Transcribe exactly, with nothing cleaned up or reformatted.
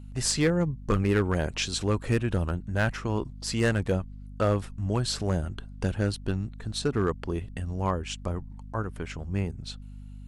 The Sierra Bonita Ranch is located on a natural cienega of moist land that has been considerably enlarged by artificial means.